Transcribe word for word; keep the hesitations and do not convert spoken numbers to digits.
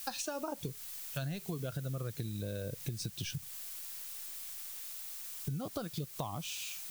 حساباته، عشان هيك هو بياخذها مره كل كل ست اشهر. النقطه ال ثلاثة عشر